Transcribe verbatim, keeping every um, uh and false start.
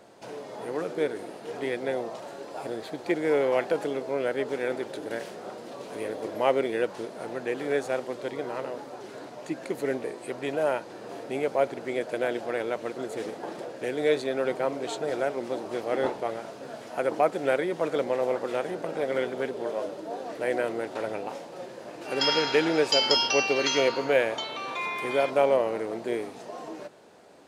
எவ்வளோ பேர் இப்படி என்ன எனக்கு சுற்றி இருக்கிற வட்டத்தில் இருக்கணும் நிறைய பேர் இழந்துட்டுருக்கிறேன். அது எனக்கு ஒரு மாபெரும் இழப்பு. அதுமாதிரி டெல்லி கணேஷ் சாரை பொறுத்த வரைக்கும் நானும் திக்கு ஃப்ரெண்டு. எப்படின்னா நீங்கள் பார்த்துருப்பீங்க தெனாலி படம் எல்லா படத்துலையும் சரி, டெல்லி கணேஷ் என்னுடைய காம்பினேஷனாக எல்லோரும் ரொம்ப வரவேற்பாங்க. அதை பார்த்து நிறைய படத்தில் மனோபல படம் நிறைய படத்தில் எங்களை ரெண்டு பேரும் போடுவாங்க, நைனா அந்த மாதிரி படங்கள்லாம். அது மட்டும் டெல்லி கணேஷ் சார் பொறுத்த வரைக்கும் எப்பவுமே எதாக இருந்தாலும் அவர் வந்து